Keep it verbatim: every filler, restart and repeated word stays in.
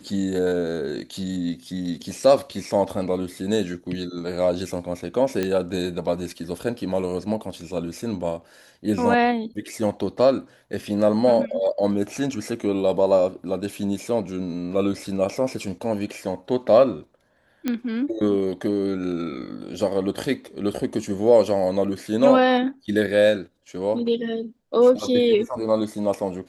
qui, euh, qui, qui, qui savent qu'ils sont en train d'halluciner, du coup ils réagissent en conséquence, et il y a des, bah, des schizophrènes qui malheureusement quand ils hallucinent, bah, ils ont Ouais. une conviction totale, et finalement Mhm. en, en médecine, tu sais que là, bah, la, la définition d'une hallucination, c'est une conviction totale Mhm. que, que le- genre, le truc, le truc que tu vois genre, en hallucinant, Ouais, il est réel, tu vois. il est réel. C'est Ok. la définition d'une hallucination.